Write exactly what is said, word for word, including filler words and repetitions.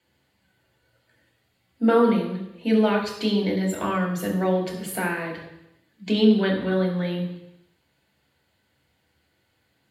Moaning, he locked Dean in his arms and rolled to the side. Dean went willingly.